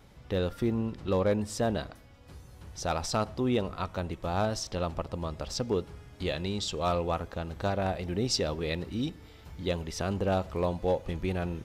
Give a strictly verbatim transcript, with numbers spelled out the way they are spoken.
Delvin Lorenzana. Salah satu yang akan dibahas dalam pertemuan tersebut yakni soal warga negara Indonesia W N I yang disandra kelompok pimpinan